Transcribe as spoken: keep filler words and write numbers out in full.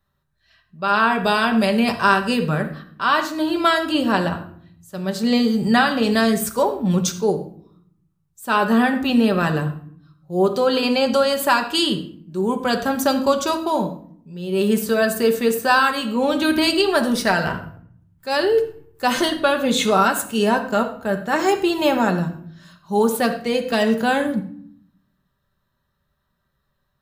बार बार मैंने आगे बढ़ आज नहीं मांगी हाला, समझ ले ना लेना इसको मुझको साधारण पीने वाला। हो तो लेने दो ये साकी दूर प्रथम संकोचों को, मेरे ही स्वर से फिर सारी गूंज उठेगी मधुशाला। कल कल पर विश्वास किया कब करता है पीने वाला, हो सकते कल कर